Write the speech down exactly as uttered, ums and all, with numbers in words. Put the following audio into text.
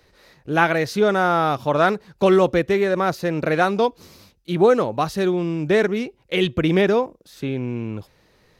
la agresión a Jordán, con Lopetegui además enredando. Y bueno, va a ser un derbi, el primero sin